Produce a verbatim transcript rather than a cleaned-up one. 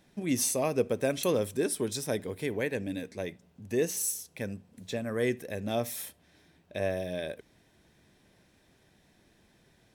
We saw the potential of this. We're just like, okay, wait a minute. Like this can generate enough uh,